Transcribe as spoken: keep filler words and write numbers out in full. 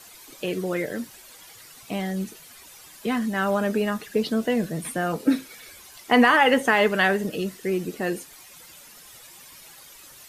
a lawyer. And yeah, now I want to be an occupational therapist. So, and that I decided when I was in eighth grade because